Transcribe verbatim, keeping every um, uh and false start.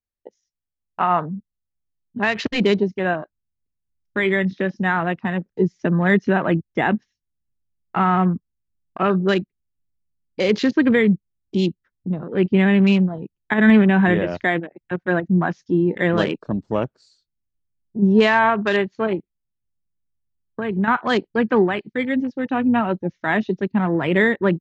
Um, I actually did just get a fragrance just now that kind of is similar to that like depth um of like it's just like a very deep note. Like you know what I mean? Like I don't even know how to Yeah. describe it except for like musky or Like like complex. yeah, but it's like like not like like the light fragrances we're talking about, like the fresh, it's like kind of lighter, like